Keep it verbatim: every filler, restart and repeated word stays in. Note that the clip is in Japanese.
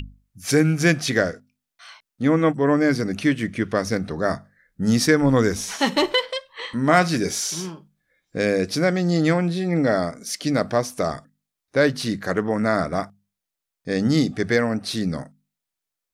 全然違う。日本のボロネーゼの きゅうじゅうきゅうパーセント が偽物です。マジです、うんえー。ちなみに日本人が好きなパスタ、だいいちいカルボナーラ、えー、にいペペロンチーノ、